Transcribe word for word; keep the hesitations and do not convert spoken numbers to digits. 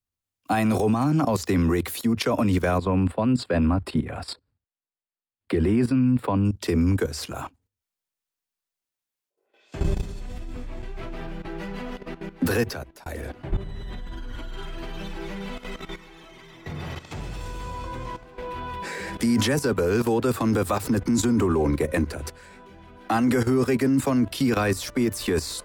Ein Roman aus dem Rick Future-Universum von Sven Mathias. Gelesen von Tim Gößler. Dritter Teil. Die Jezebel wurde von bewaffneten Syndolonen geentert. Angehörigen von Kirais Spezies,